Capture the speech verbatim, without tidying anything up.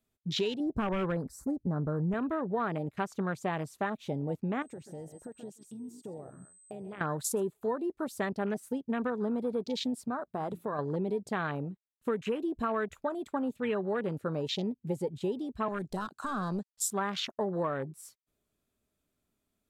J D Power ranked Sleep Number number one in customer satisfaction with mattresses purchased in-store. And now save forty percent on the Sleep Number limited edition smart bed for a limited time. For J D Power twenty twenty-three award information, visit j d power dot com slash awards.